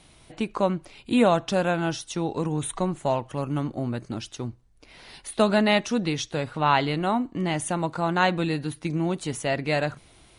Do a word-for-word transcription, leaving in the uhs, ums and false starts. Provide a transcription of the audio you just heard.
etikom i očaranošću ruskom folklornom umetnošću. Stoga ne čudi što je hvaljeno, ne samo kao najbolje dostignuće Sergeja